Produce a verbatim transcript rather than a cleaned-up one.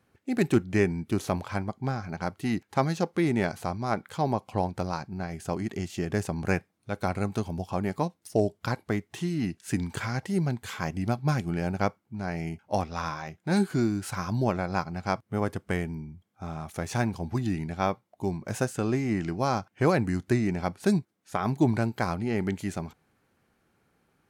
นี่เป็นจุดเด่นจุดสำคัญมากๆนะครับที่ทำให้ Shopee เนี่ยสามารถเข้ามาครองตลาดใน Southeast Asia ได้สำเร็จและการเริ่มต้นของพวกเขาเนี่ยก็โฟกัสไปที่สินค้าที่มันขายดีมากๆอยู่แล้วนะครับในออนไลน์นั่นก็คือสามหมวดหลักๆนะครับไม่ว่าจะเป็นแฟชั่นของผู้หญิงนะครับกลุ่ม accessory หรือว่า health and beauty นะครับซึ่งสามกลุ่มดังกล่าวนี่เองเป็นคีย์สำคัญ